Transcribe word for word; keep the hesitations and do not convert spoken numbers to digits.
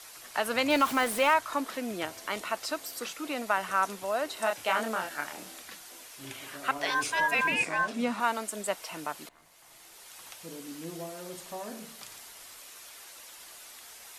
Also wenn ihr nochmal sehr komprimiert ein paar Tipps zur Studienwahl haben wollt, hört gerne mal rein. Habt einen schönen Tag. Wir hören uns im September wieder.